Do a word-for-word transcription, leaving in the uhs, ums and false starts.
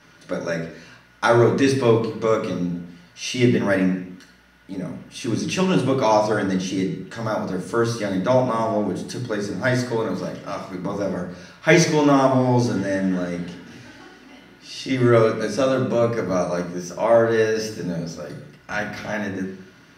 But like, I wrote this book, book and she had been writing, you know, she was a children's book author, and then she had come out with her first young adult novel, which took place in high school, and it was like, oh, we both have our high school novels, and then like, she wrote this other book about like this artist, and it was like, I kind of did